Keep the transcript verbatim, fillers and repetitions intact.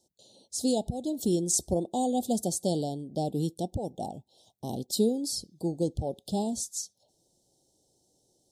Sveapodden finns på de allra flesta ställen där du hittar poddar. iTunes, Google Podcasts,